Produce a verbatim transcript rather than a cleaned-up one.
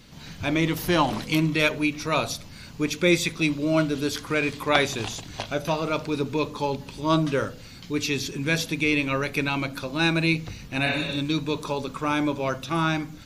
I made a film, In Debt We Trust, which basically warned of this credit crisis. I followed up with a book called Plunder, which is investigating our economic calamity, and I did a new book called The Crime of Our Time,